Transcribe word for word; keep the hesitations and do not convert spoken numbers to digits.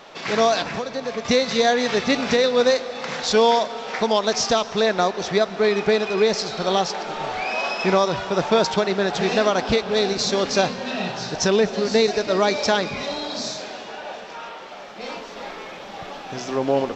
You know, and put it into the danger area. They didn't deal with it. So, come on, let's start playing now, because we haven't really been at the races for the last, you know, the, for the first twenty minutes. We've never had a kick, really, so it's a, it's a lift we needed at the right time. Is there a moment